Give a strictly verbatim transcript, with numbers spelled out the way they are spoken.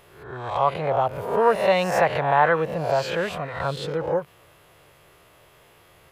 We're talking about the four things that can matter with investors when it comes to their portfolio.